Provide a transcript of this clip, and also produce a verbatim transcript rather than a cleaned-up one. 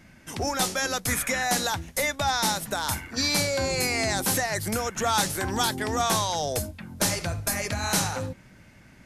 Una bella pischella e basta. Yeah, sex, no drugs and rock and roll. Baby, baby.